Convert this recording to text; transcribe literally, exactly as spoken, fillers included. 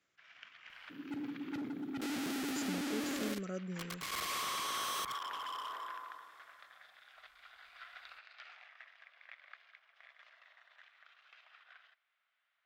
смотреть фильм родные.